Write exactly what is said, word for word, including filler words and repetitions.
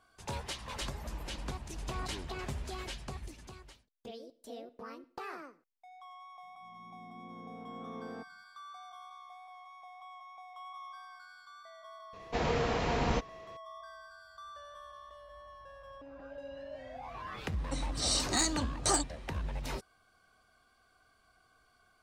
Three, two, one, go! I'm a punk.